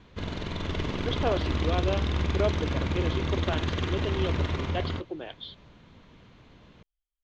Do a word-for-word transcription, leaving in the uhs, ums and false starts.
No estava situada prop de carreteres importants i no tenia oportunitats de comerç.